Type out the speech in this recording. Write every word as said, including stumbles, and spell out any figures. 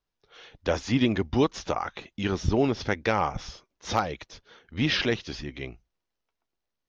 Dass sie den Geburtstag ihres Sohnes vergaß, zeigt, wie schlecht es ihr ging.